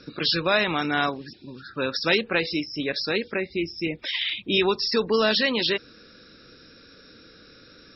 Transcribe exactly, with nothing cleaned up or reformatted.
проживаем, она в своей профессии, я в своей профессии. И вот все было о Жене.